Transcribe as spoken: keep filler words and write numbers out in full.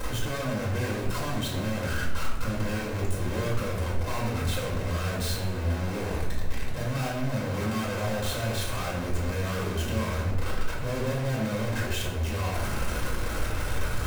Destroying a very clumsy manner compared with the work of a prominence of the lines seen in New York. And my men were not at all satisfied with the way I was done, though they had no interest in the job.